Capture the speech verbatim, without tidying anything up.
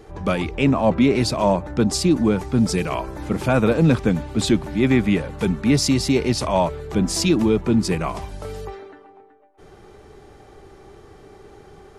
by n a b s a punt co punt z a. Vir verdere inligting besoek w w w punt b c c s a punt co punt z a.